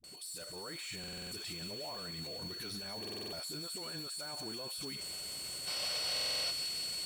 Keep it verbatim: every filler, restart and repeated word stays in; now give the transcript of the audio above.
separation, the tea in the water anymore, because now in the in the South we love sweet.